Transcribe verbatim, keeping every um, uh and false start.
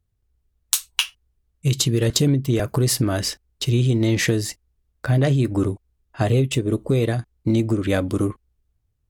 Ekibira ky'emiti ya Krismasi kiri haihi n'enshozi kandi ahaiguru hariho ebicu birikwera n'eiguru rya bururu.